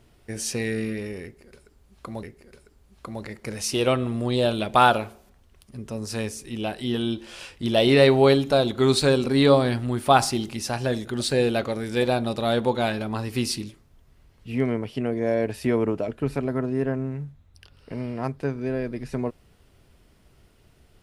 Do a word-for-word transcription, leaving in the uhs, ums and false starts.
se como que, como que crecieron muy a la par. Entonces, y la, y, el, y la ida y vuelta, el cruce del río es muy fácil. Quizás la, el cruce de la cordillera en otra época era más difícil. Yo me imagino que debe haber sido brutal cruzar la cordillera en, en- antes de, de que se